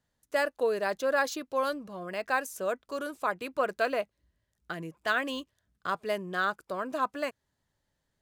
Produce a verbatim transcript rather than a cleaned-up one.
रस्त्यार कोयराच्यो राशी पळोवन भोंवडेकार सट करून फाटीं परतले आनी तांणी आपलें नाक तोंड धांपलें.